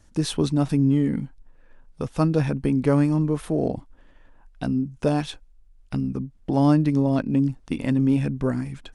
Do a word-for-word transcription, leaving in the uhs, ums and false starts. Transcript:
This was nothing new. The thunder had been going on before, and that and the blinding lightning the enemy had braved.